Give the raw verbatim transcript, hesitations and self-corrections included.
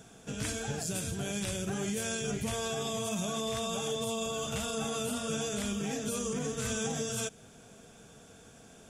زخم روی پاها